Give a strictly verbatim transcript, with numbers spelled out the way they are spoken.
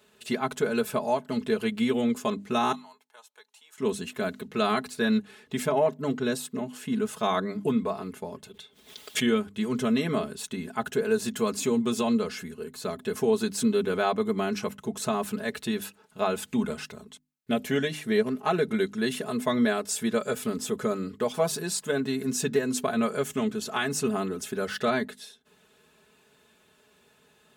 die aktuelle Verordnung der Regierung von Plan- und Perspektivlosigkeit geplagt, denn die Verordnung lässt noch viele Fragen unbeantwortet. Für die Unternehmer ist die aktuelle Situation besonders schwierig, sagt der Vorsitzende der Werbegemeinschaft Cuxhaven Active, Ralf Duderstadt. Natürlich wären alle glücklich, Anfang März wieder öffnen zu können. Doch was ist, wenn die Inzidenz bei einer Öffnung des Einzelhandels wieder steigt?